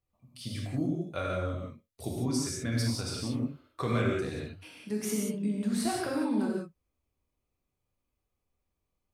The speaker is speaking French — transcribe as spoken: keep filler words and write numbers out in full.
qui du coup euh, propose cette même sensation comme à l'hôtel. Donc c'est une douceur, comment on a